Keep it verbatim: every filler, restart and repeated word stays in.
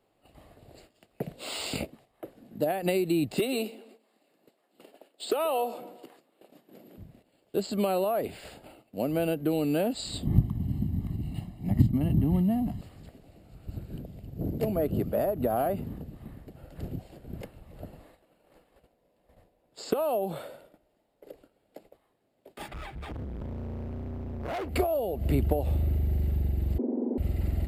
That and A D T. So, this is my life. One minute doing this, next minute doing that. Don't make you a bad guy. So, right gold, people.